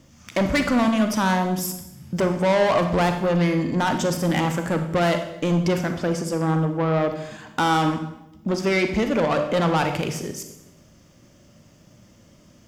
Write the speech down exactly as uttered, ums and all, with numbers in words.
in pre-colonial times, the role of black women, not just in Africa, but in different places around the world, um, was very pivotal in a lot of cases.